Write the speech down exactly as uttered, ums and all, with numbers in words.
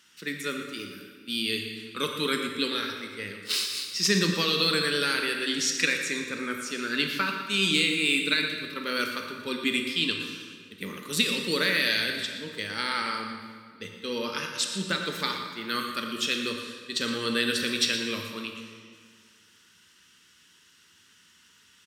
frizzantina, di rotture diplomatiche. Si sente un po' l'odore nell'aria degli screzi internazionali. Infatti ieri Draghi potrebbe aver fatto un po' il birichino, mettiamola così, oppure diciamo che ha detto, ha sputato fatti, no? Traducendo diciamo dai nostri amici anglofoni.